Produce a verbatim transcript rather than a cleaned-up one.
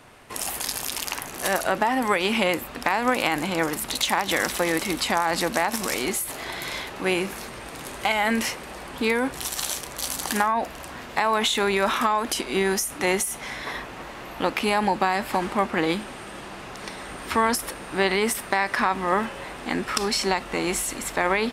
a, a battery. Here is the battery, and here is the charger for you to charge your batteries with. And here, now I will show you how to use this Nokia mobile phone properly. First, release back cover and push like this. It's very